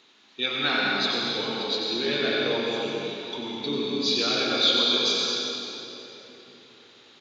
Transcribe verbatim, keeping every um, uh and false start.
Hernani, sconvolto, si rivela ed offre come dono nuziale la sua testa.